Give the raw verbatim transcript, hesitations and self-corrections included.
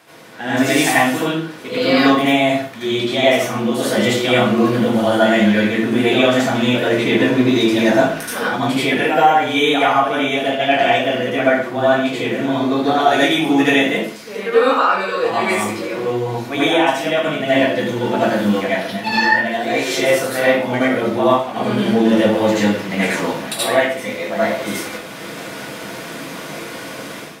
I am very thankful कि तुम लोग ने ये किया है, हम लोग को सजेस्ट किया, हम लोग ने तो बहुत ज़्यादा एंजॉय किया। टू बी वेरी ऑनेस्ट हमने कल थिएटर में भी देख लिया था, हम थिएटर का ये यहाँ पर ये करने का ट्राई कर रहे थे, बट हुआ नहीं। थिएटर में हम लोग दोनों अलग ही कूद रहे थे, तो वही आज के अपन इतना करते, तुमको पता है तुम लोग क्या करते हैं। लाइक शेयर सब्सक्राइब कमेंट और दुआ अपन बोल देते हैं बहुत जल्द नेक्स्ट व्लॉग में। Alright, bye.